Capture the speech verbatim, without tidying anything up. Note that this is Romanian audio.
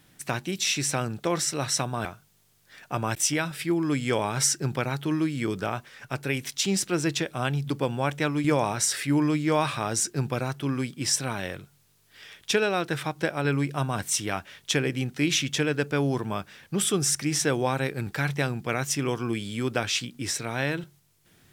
statici și s-a întors la Samaria. Amația, fiul lui Ioas, împăratul lui Iuda, a trăit cincisprezece ani după moartea lui Ioas, fiul lui Ioahaz, împăratul lui Israel. Celelalte fapte ale lui Amația, cele dintâi și cele de pe urmă, nu sunt scrise oare în cartea împăraților lui Iuda și Israel?